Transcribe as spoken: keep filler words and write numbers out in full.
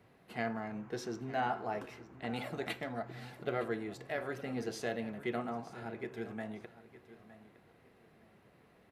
camera, and this is not like any other camera that I've ever used. Everything is a setting, and if you don't know how to get through the menu,